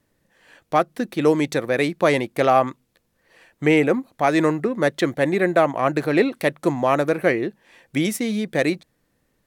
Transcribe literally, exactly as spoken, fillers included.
பத்து கிலோமீட்டர் வரை பயணிக்கலாம். மேலும் பதினொன்று மற்றும் பன்னிரெண்டாம் ஆண்டுகளில் கற்கும் மாணவர்கள் விசிஇ பரீட்சை